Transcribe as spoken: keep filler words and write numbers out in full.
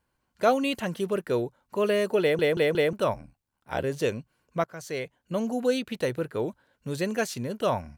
गावनि थांखिफोरखौ गले-गले दं आरो जों माखासे नंगुबै फिथाइफोरखौ नुजेनगासिनो दं।